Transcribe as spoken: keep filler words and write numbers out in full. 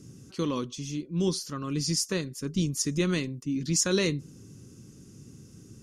archeologici mostrano l'esistenza di insediamenti risalenti